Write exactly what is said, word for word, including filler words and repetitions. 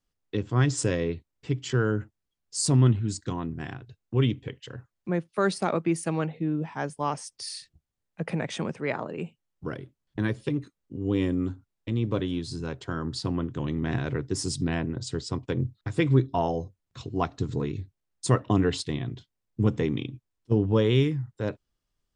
if I say, picture someone who's gone mad, what do you picture? My first thought would be someone who has lost a connection with reality. Right. And I think when anybody uses that term, someone going mad, or this is madness or something, I think we all collectively sort of understand what they mean. The way that